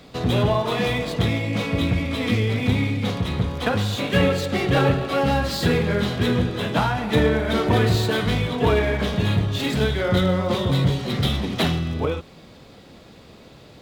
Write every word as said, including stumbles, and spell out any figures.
Will always be, 'cause she gets me dark when I see her through, and I hear her voice everywhere. She's the girl.